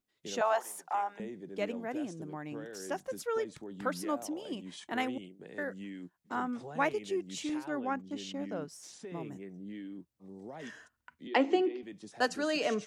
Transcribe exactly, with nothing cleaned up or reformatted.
show us um, getting ready in the morning, stuff that's really personal to me. And I wonder, um, why did you choose or want to share those moments? I think that's really important.